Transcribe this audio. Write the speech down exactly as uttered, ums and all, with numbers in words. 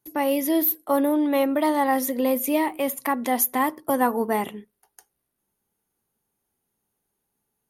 Els països on un membre de l'Església és cap d'estat o de govern.